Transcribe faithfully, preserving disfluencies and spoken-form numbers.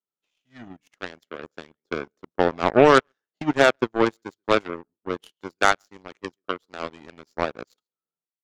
huge transfer, I think, to, to pull him out. Or he would have to voice displeasure, which does not seem like his personality in the slightest.